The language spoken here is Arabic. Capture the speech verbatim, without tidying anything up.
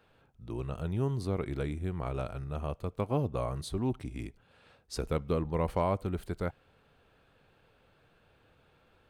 دون أن ينظر إليهم على أنها تتغاضى عن سلوكه. ستبدأ المرافعات الافتتاحية